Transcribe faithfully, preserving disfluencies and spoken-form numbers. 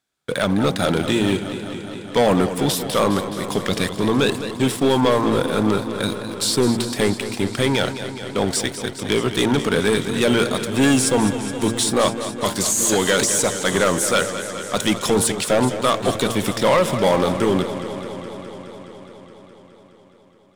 ämnet här nu, det är ju barnuppfostran kopplat till ekonomi. Hur får man en, en sunt tänk kring pengar långsiktigt? Och vi har varit inne på det. Det gäller att vi som vuxna faktiskt vågar sätta gränser. Att vi är konsekventa och att vi förklarar för barnen beroende